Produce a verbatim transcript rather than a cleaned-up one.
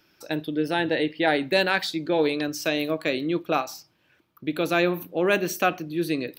and to design the A P I, then actually going and saying, okay, new class, because I have already started using it.